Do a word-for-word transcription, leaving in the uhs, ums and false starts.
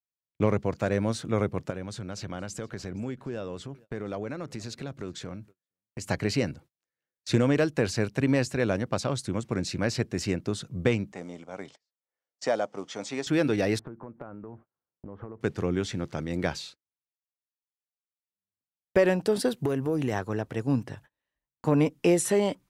Lo reportaremos, lo reportaremos en unas semanas. Tengo que ser muy cuidadoso, pero la buena noticia es que la producción está creciendo. Si uno mira el tercer trimestre del año pasado, estuvimos por encima de setecientos veinte mil barriles. O sea, la producción sigue subiendo y ahí estoy contando no solo petróleo, sino también gas. Pero entonces vuelvo y le hago la pregunta. Con ese